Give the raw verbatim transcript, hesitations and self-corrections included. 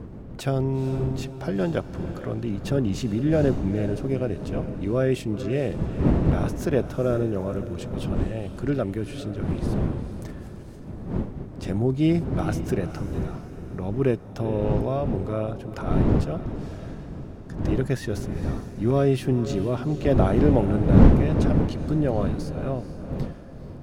이천십팔 년 작품, 그런데 이천이십일 년에 국내에는 소개가 됐죠. 이와이 슌지의 라스트 레터라는 영화를 보시고 전에 글을 남겨주신 적이 있어요. 제목이 라스트 레터입니다. 러브 레터와 뭔가 좀 닿아있죠. 그때 이렇게 쓰셨습니다. 이와이 슌지와 함께 나이를 먹는다는 게 참 기쁜 영화였어요.